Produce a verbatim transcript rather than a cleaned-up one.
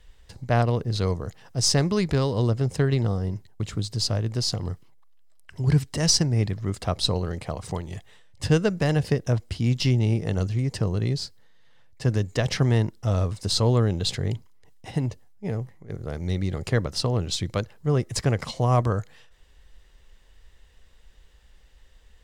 battle is over. Assembly Bill eleven thirty-nine, which was decided this summer, would have decimated rooftop solar in California to the benefit of P G and E and other utilities, to the detriment of the solar industry. And, you know, maybe you don't care about the solar industry, but really it's going to clobber